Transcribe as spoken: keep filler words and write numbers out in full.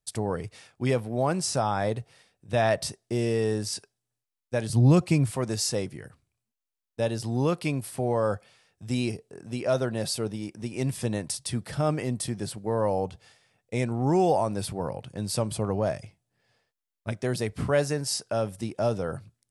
story. We have one side that is that is looking for the Savior, that is looking for the the otherness or the the infinite to come into this world and rule on this world in some sort of way. Like there's a presence of the other